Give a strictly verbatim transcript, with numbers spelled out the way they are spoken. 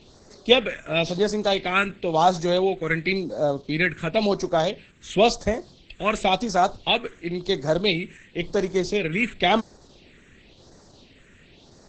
कि अब संजय सिंह का एकांतवास जो है वो क्वारंटीन पीरियड खत्म हो चुका है, स्वस्थ हैं और साथ ही साथ अब इनके घर में ही एक तरीके से रिलीफ कैंप